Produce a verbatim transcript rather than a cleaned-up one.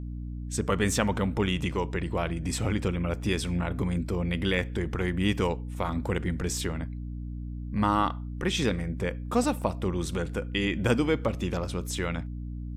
Se poi pensiamo che è un politico, per i quali di solito le malattie sono un argomento negletto e proibito, fa ancora più impressione. Ma, precisamente, cosa ha fatto Roosevelt e da dove è partita la sua azione?